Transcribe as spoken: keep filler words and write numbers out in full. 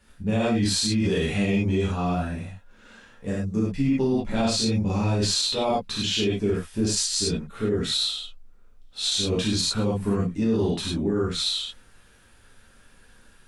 Now you see they hang me high, and the people passing by stop to shake their fists and curse. So 'tis come from ill to worse.